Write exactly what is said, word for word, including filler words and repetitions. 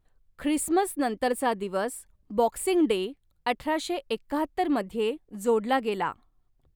ख्रिसमसनंतरचा दिवस, boxing day, अठराशे एक्काहत्तर मध्ये जोडला गेला.